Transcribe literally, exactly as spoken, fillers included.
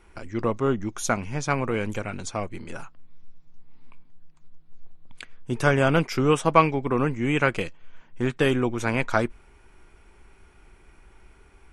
유럽을 육상, 해상으로 연결하는 사업입니다. 이탈리아는 주요 서방국으로는 유일하게 일 대 일로 구상에 가입